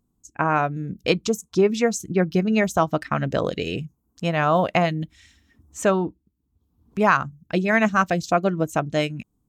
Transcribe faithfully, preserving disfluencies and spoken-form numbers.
um, it just gives your, you're giving yourself accountability, you know? And so, yeah, a year and a half, I struggled with something.